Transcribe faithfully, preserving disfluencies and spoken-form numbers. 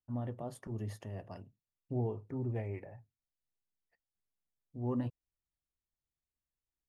हमारे पास टूरिस्ट है भाई, वो टूर गाइड है। वो नहीं।